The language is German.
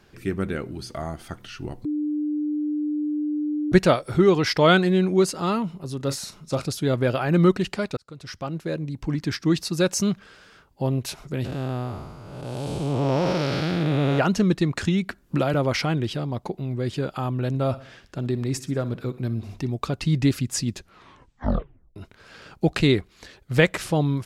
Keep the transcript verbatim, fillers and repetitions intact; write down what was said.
Geber der U S A faktisch überhaupt. Bitter, höhere Steuern in den U S A, also das, sagtest du ja, wäre eine Möglichkeit. Das könnte spannend werden, die politisch durchzusetzen. Und wenn ich Variante mit dem Krieg, leider wahrscheinlicher. Mal gucken, welche armen Länder dann demnächst wieder mit irgendeinem Demokratiedefizit. Okay, weg vom